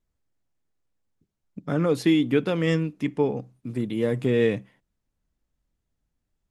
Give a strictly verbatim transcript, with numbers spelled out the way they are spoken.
Bueno, sí, yo también tipo diría que